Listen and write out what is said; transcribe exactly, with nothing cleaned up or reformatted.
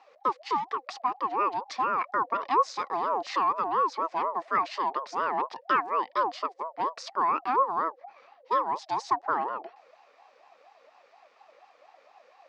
If Jake expected her to tear it open instantly and share the news with him before she'd examined every inch of the big square envelope, he was disappointed.